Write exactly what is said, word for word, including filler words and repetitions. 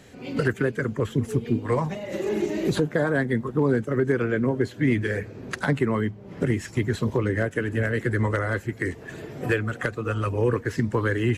riflettere un po' sul futuro e cercare anche in qualche modo di intravedere le nuove sfide, anche i nuovi rischi che sono collegati alle dinamiche demografiche e del mercato del lavoro che si impoverisce.